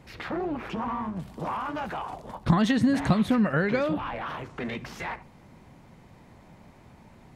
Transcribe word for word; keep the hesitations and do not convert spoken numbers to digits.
Truth long, long ago. Consciousness comes from ergo? That's why I've been exact.